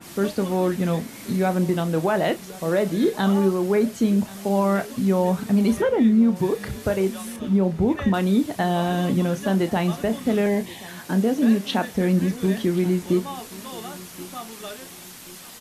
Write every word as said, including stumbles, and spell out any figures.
First of all, you know, you haven't been on the wallet already, and we were waiting for your, I mean, it's not a new book, but it's your book, Money, uh, you know, Sunday Times bestseller, and there's a new chapter in this book, you released it